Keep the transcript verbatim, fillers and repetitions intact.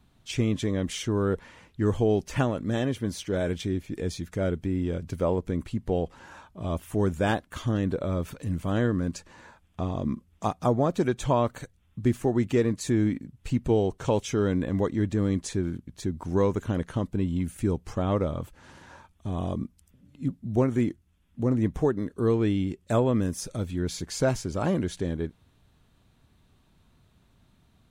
changing, I'm sure, your whole talent management strategy, if you, as you've got to be uh, developing people uh, for that kind of environment. Um, I, I wanted to talk, before we get into people, culture, and, and what you're doing to, to grow the kind of company you feel proud of. Um, you, one of the one of the important early elements of your success, as I understand it,